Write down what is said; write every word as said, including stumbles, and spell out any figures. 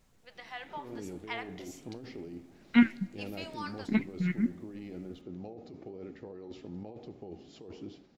with the help of this electricity. Commercially. Mm-hmm. And if I think most of us would agree, and there's been multiple editorials from multiple sources